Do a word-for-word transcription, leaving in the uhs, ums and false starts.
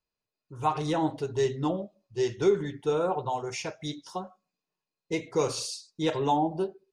Variante des noms des deux lutteurs dans le chapitre: Écosse, Irlande,